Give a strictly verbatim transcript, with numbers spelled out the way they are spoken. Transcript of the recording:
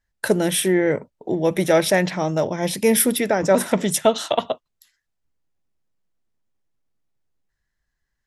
可能是我比较擅长的，我还是跟数据打交道比较好。